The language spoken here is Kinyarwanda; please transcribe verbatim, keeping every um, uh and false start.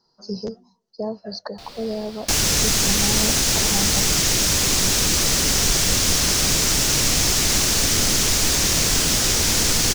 gihe byavuzwe ko yaba ifite nawe akaramata